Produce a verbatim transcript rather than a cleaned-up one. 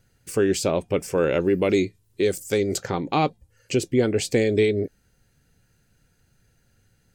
for yourself, but for everybody. If things come up, just be understanding.